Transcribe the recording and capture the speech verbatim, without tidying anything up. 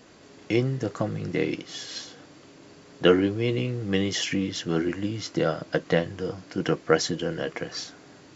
In the coming days, the remaining ministries will release their addenda to the President's address.